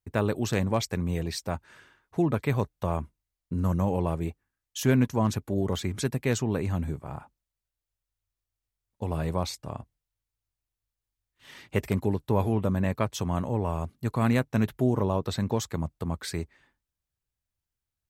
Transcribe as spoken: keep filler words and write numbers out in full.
tälle usein vastenmielistä, Hulda kehottaa, no no Olavi, syö nyt vaan se puurosi, se tekee sulle ihan hyvää. Ola ei vastaa. Hetken kuluttua Hulda menee katsomaan Olaa, joka on jättänyt puurolautasen koskemattomaksi,